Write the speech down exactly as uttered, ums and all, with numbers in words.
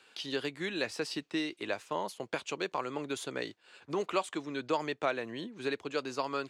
qui régulent la satiété et la faim sont perturbés par le manque de sommeil. Donc, lorsque vous ne dormez pas la nuit, vous allez produire des hormones